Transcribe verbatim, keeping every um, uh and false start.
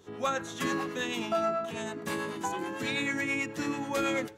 What you thinking? So reread the words